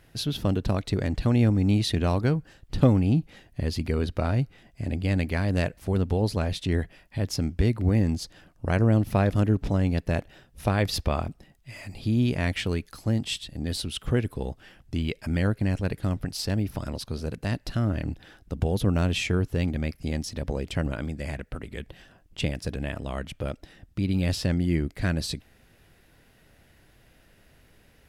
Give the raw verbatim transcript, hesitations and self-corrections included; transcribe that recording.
This was fun to talk to Antonio Muniz Hidalgo, Tony, as he goes by. And again, a guy that for the Bulls last year had some big wins, right around five hundred, playing at that five spot. And he actually clinched, and this was critical, the American Athletic Conference semifinals, because at that time, the Bulls were not a sure thing to make the N C double A tournament. I mean, they had a pretty good chance at an at-large, but beating S M U kind of